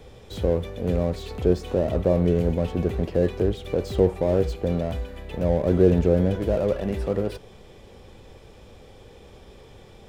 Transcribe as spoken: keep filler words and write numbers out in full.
So, you know, it's just uh, about meeting a bunch of different characters, but so far it's been, uh, you know, a great enjoyment. We got any photos?